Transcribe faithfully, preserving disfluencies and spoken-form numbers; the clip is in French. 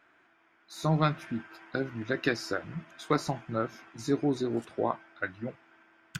cent vingt-huit avenue Lacassagne, soixante-neuf, zéro zéro trois à Lyon